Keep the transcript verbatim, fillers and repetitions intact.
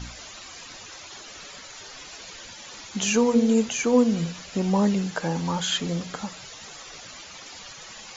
джонни джонни и маленькая машинка